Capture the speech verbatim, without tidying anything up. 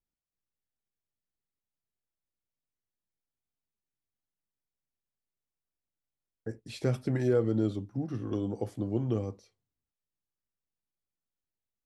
Ich dachte mir eher, wenn er so blutet oder so eine offene Wunde hat.